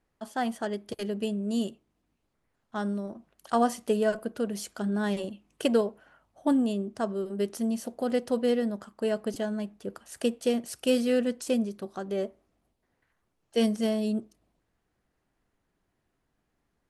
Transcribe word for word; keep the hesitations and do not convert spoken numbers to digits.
アサインされている便に、あの、合わせて予約取るしかない。けど、本人多分別にそこで飛べるの確約じゃないっていうか、スケチェ、スケジュールチェンジとかで全然い